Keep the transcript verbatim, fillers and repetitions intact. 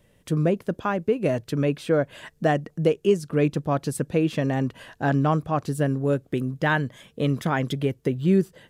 to make the pie bigger, to make sure that there is greater participation and uh, non-partisan work being done in trying to get the youth